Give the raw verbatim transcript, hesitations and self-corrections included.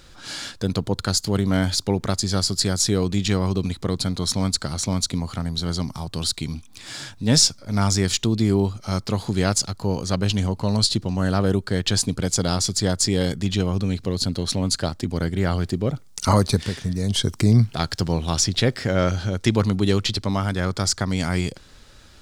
Tento podcast tvoríme v spolupráci s asociáciou dí džejov a hudobných producentov Slovenska a Slovenským ochranným zväzom autorským. Dnes nás je v štúdiu trochu viac ako za bežných okolností. Po mojej ľavej ruke je čestný predseda asociácie dí džejov a hudobných producentov Slovenska Tibor Egri. Ahoj, Tibor. Ahojte, pekný deň všetkým. Tak, to bol hlasíček. Tibor mi bude určite pomáhať aj otázkami, aj